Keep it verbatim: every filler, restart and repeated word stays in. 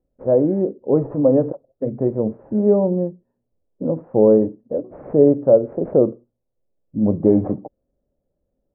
E aí, hoje de manhã eu tentei ver um filme, e não foi. Eu não sei, cara, não sei se eu mudei de